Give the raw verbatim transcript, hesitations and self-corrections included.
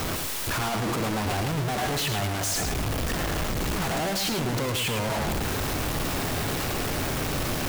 皮袋ながらになってしまいます。新しいブドウ酒を